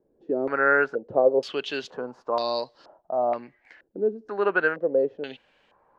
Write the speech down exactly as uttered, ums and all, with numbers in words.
geometers and toggle switches to install. Um, and there's just a little bit of information